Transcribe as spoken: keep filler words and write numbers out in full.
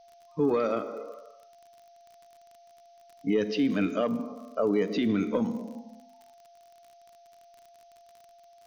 هو يتيم الأب أو يتيم الأم.